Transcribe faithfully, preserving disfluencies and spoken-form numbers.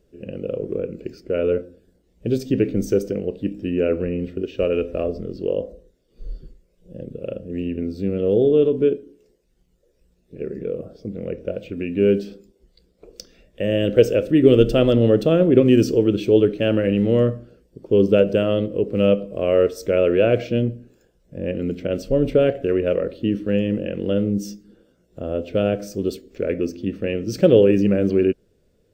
And uh, we'll go ahead and pick Skylar. And just to keep it consistent, we'll keep the uh, range for the shot at one thousand as well. And uh, maybe even zoom in a little bit. There we go. Something like that should be good. And press F three, go to the timeline one more time. We don't need this over-the-shoulder camera anymore. We'll close that down, open up our Skylar reaction. And in the transform track, there we have our keyframe and lens uh, tracks. We'll just drag those keyframes. This is kind of a lazy man's way to